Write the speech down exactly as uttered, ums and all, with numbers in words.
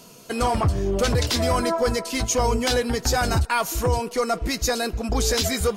noma twende kilioni kwenye kichwa unywele nimechana afro nkiona picha na nikumbusha nzizo